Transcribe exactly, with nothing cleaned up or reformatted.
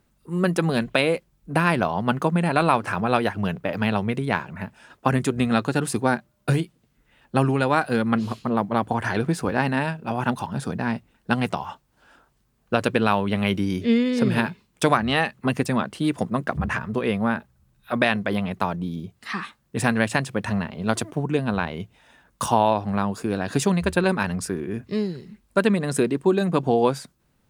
มันจะเหมือนเป๊ะได้เหรอมันก็ไม่ได้แล้วเราถามว่าเราอยากเหมือนเป๊ะไหมเราไม่ได้อยากนะฮะพอถึงจุดนึงเราก็จะรู้สึกว่าเอ้ยเรารู้แล้วว่าเออมันเราเราพอถ่ายรูปให้สวยได้นะเราพอทำของให้สวยได้แล้วไงต่อเราจะเป็นเรายังไงดีใช่ไหมฮะจังหวะเนี้ยมันคือจังหวะที่ผมต้องกลับมาถามตัวเองว่าแบรนด์ไปยังไงต่อดีค่ะDesign Direction จะไปทางไหนเราจะพูดเรื่องอะไรคอของเราคืออะไรคือช่วงนี้ก็จะเริ่มอ่านหนังสือก็จะมีหนังสือที่พูดเรื่อง purpose